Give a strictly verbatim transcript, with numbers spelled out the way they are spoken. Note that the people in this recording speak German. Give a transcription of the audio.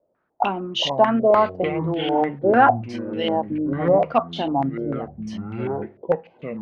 Am Standort in Doorwerth werden Helikopter montiert.